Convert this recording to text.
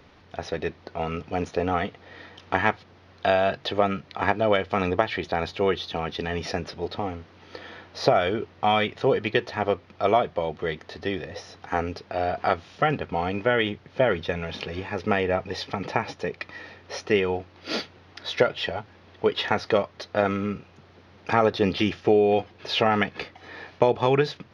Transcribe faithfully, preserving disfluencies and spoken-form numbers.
as I did on Wednesday night, I have uh, to run. I have no way of running the batteries down a storage charge in any sensible time. So I thought it'd be good to have a, a light bulb rig to do this, and uh, a friend of mine very very generously has made up this fantastic steel structure which has got um, halogen G four ceramic bulb holders